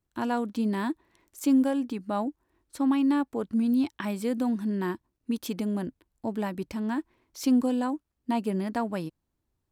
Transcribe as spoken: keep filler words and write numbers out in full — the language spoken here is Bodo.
अलाउद्दीनआ सिंघल द्वीपआव समायना पद्मिनी आइजो दं होनना मिथिदोंमोन, अब्ला बिथाङा सिंघलआव नागिरनो दावबायो।